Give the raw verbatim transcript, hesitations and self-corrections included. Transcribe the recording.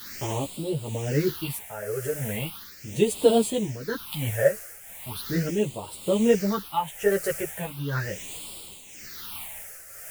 आपने हमारे इस आयोजन में जिस तरह से मदद की है उसने हमें वास्तव में बहुत आश्चर्यचकित कर दिया है।